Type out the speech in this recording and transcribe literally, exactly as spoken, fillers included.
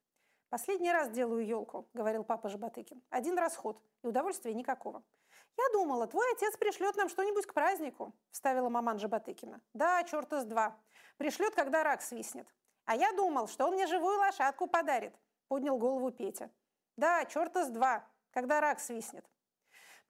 «Последний раз делаю елку», — говорил папа Жаботыкин. «Один расход, и удовольствия никакого». «Я думала, твой отец пришлет нам что-нибудь к празднику», — вставила маман Жаботыкина. «Да, черта с два. Пришлет, когда рак свистнет». «А я думал, что он мне живую лошадку подарит», — поднял голову Петя. «Да, черта с два, когда рак свистнет».